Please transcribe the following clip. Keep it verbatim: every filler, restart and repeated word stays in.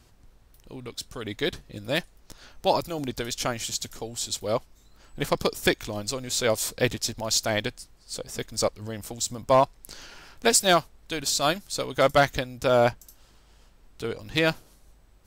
All looks pretty good in there. What I'd normally do is change this to coarse as well. And if I put thick lines on, you'll see I've edited my standard, so it thickens up the reinforcement bar. Let's now do the same. So we'll go back and uh, do it on here.